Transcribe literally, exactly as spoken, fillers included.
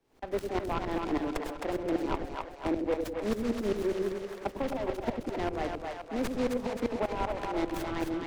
everything I've gone on and everything else. And with easy, easy, of course I was, you know, like, miss you, hope you're well, and then I'm